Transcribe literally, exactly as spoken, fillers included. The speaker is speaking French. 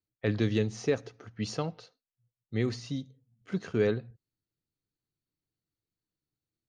Elles deviennent certes plus puissantes, mais aussi plus cruelles.